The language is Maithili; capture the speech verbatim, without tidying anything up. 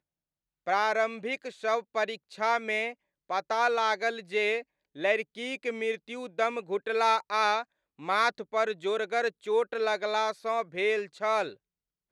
प्रारम्भिक शव परीक्षामे पता लागल जे लड़िकीक मृत्यु दम घुटला आ माथपर जोरगर चोट लगलासँ भेल छल।